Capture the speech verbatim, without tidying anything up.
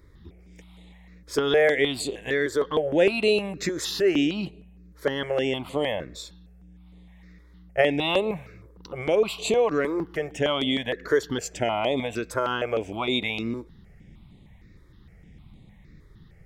So there is there's a waiting to see family and friends. And then most children can tell you that Christmas time is a time of waiting